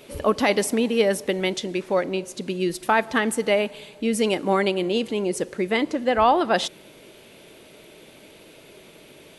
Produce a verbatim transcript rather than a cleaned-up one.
Otitis media has been mentioned before. It needs to be used five times a day. Using it morning and evening is a preventive that all of us